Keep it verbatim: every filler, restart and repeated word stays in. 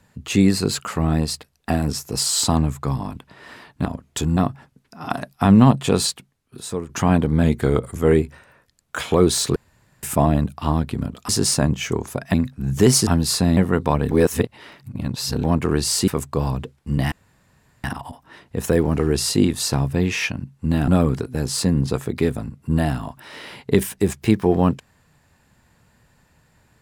Jesus Christ as the Son of God. Now, to know, I, I'm not just sort of trying to make a, a very closely defined argument. It's essential for this. I'm saying everybody with it want to receive of God now. Now, if they want to receive salvation now, know that their sins are forgiven now. If if people want